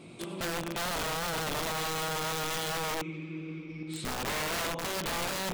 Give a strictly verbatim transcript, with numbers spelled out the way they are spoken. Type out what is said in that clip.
صراط